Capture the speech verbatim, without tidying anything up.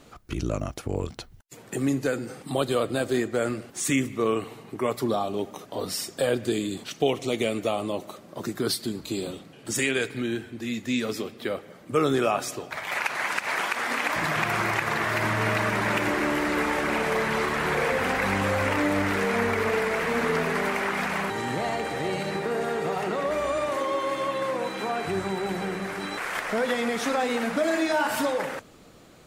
pillanat volt. Én minden magyar nevében szívből gratulálok az erdélyi sportlegendának, aki köztünk él. Az életmű díj díjazottja, Bölöni László. Hölgyeim és uraim, Bölöni László!